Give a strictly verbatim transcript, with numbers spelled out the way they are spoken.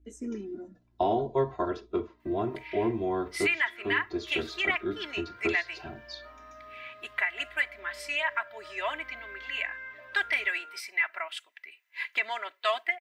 esse livro. All or part of one or more first food districts are grouped into first towns. Η καλή προετοιμασία απογειώνει την ομιλία. Τότε η ροή της είναι απρόσκοπτη. Και μόνο τότε